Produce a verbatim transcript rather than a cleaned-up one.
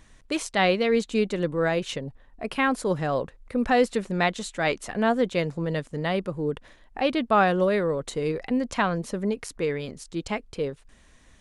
This day there is due deliberation, a council held, composed of the magistrates and other gentlemen of the neighbourhood, aided by a lawyer or two and the talents of an experienced detective.